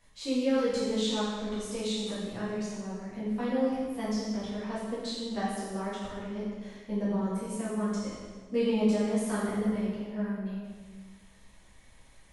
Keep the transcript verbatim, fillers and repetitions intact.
She yielded to the sharp protestations of the others, however, and finally consented that her husband should invest a large part of it in the bonds he so wanted, leaving a generous sum in the bank in her own name.